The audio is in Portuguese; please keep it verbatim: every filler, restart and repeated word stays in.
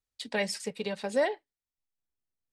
Tipo, é isso que você queria fazer?